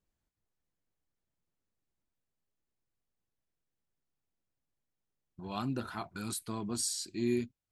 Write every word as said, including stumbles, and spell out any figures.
هو عندك حق يا اسطى، بس ايه،